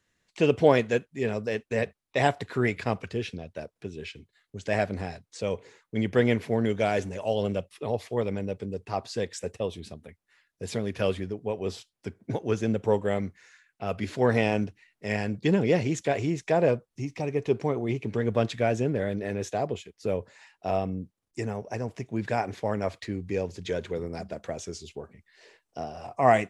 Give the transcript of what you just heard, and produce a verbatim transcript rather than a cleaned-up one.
to the point that, you know, that, that they have to create competition at that position, which they haven't had. So when you bring in four new guys and they all end up, all four of them end up in the top six, that tells you something. That certainly tells you that what was the, what was in the program uh, beforehand. And, you know, yeah, he's got, he's got to, he's got to get to a point where he can bring a bunch of guys in there and, and establish it. So, um, you know, I don't think we've gotten far enough to be able to judge whether or not that process is working. Uh, all right.